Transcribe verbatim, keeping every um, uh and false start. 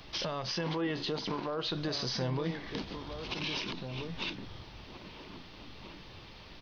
Uh, assembly is just reverse of disassembly. Uh, reverse of disassembly.